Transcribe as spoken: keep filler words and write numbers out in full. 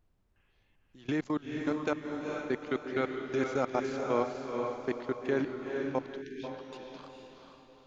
Il évolue notamment avec le club d'Ezharasmov avec lequel il remporte plusieurs titres.